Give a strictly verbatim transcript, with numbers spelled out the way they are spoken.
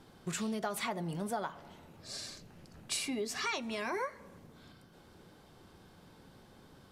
悟出那道菜的名字了。取菜名儿？